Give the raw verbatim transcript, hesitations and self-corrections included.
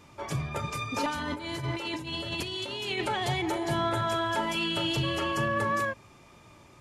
जान पे मेरी बन आई।